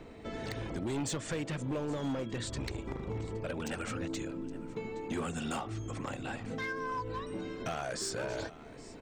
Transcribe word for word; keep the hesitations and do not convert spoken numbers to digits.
The winds of fate have blown on my destiny, but I will never forget you. You are the love of my life. As uh,